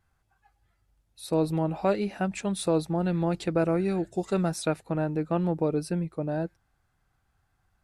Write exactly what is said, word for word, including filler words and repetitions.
سازمانهایی همچون سازمان ما که برای حقوق مصرف کنندگان مبارزه میکند